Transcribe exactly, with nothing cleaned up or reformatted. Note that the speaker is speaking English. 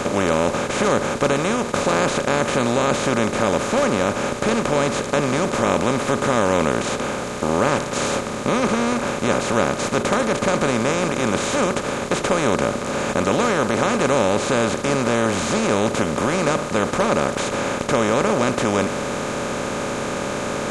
We all, sure, but a new class action lawsuit in California pinpoints a new problem for car owners. Rats. Mm-hmm. Yes, rats. The target company named in the suit is Toyota. And the lawyer behind it all says in their zeal to green up their products, Toyota went to an